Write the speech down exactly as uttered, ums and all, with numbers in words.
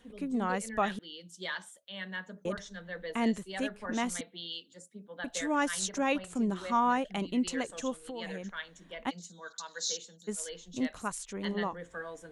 People do the recognized by internet leads, yes, and that's a his portion of their and business. the The other thick portion message might be just people that which they're rise kind of straight from acquainted the with in the high and community or intellectual social media. They're forehead trying to get and into more conversations and is in relationships, clustering and then lock. referrals and